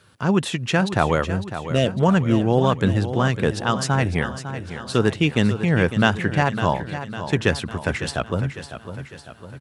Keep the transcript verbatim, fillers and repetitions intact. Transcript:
I would suggest, however, that one of you roll up in his blankets outside here, so that he can hear if Master Tad calls, suggested Professor Zeppelin.